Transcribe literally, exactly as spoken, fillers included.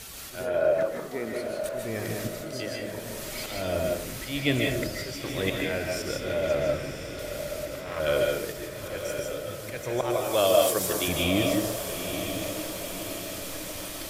Uh, yeah. Uh, Vegan consistently has uh, uh, gets, gets a lot of love from the D Ds.